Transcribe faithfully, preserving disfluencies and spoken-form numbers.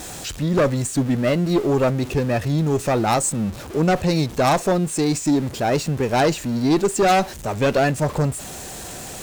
Spieler wie Subimendi oder Mikel Merino verlassen. Unabhängig davon sehe ich sie im gleichen Bereich wie jedes Jahr. Da wird einfach konstant